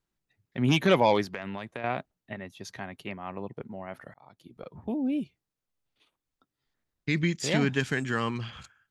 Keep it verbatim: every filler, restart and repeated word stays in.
I mean, he could have always been like that, and it just kind of came out a little bit more after hockey, but whoo-wee. He beats yeah. to a different drum.